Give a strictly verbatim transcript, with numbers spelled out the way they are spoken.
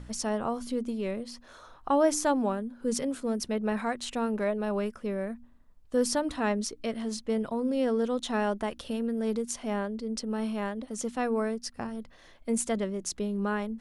I sighed all through the years, always someone whose influence made my heart stronger and my way clearer, though sometimes it has been only a little child that came and laid its hand into my hand as if I were its guide, instead of its being mine.